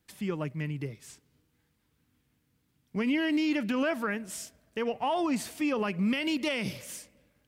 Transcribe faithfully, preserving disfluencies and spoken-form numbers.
feel like many days. When you're in need of deliverance, it will always feel like many days